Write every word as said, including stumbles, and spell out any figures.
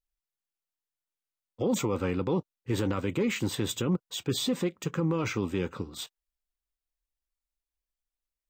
Also available is a navigation system specific to commercial vehicles.